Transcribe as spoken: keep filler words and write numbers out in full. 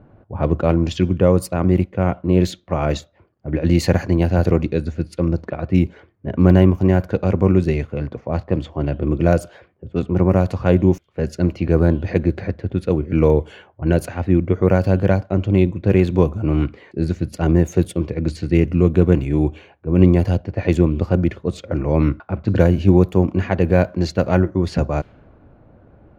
وهاب قال منستر قداوت أمريكا نيلز برايس أبلعلي سرحتنياتات رودي أزفت متقعتي مناي مخنيات كأربلو زي خيل طفات كم سخونة بمجلاس توز مرمرات خايدو فزمتي جبان بحق حتى تسوي له والناس صحفي ودحورات هجرات أنتوني غوتيريز بوغانم زفت عامه فزم تعجز زيد لو جبانيو جبانياتات تتحيزهم بخبير قص علوم أبتقراي هوتهم نحدقا نستقالوا سبات